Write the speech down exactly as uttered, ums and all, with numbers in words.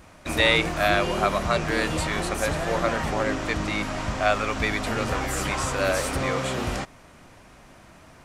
Today uh, we'll have one hundred to sometimes four hundred, four hundred fifty uh, little baby turtles that we release uh, into the ocean.